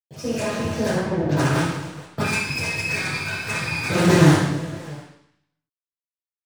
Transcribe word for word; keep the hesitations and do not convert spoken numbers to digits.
Ti'n gallu clywed hwnna?